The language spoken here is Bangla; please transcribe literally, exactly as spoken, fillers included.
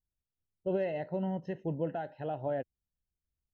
তবে এখনো হচ্ছে ফুটবলটা খেলা হয় আর কি।